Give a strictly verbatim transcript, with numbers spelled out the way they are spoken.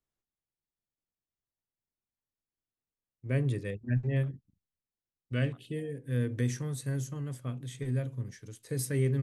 Bence de yani belki e, beş on sene sonra farklı şeyler konuşuruz. Tesla yedi